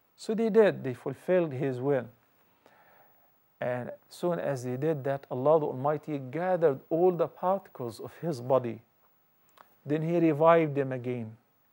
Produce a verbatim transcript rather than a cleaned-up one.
So they did, they fulfilled His will. And as soon as they did that, Allah the Almighty gathered all the particles of His body. Then He revived them again.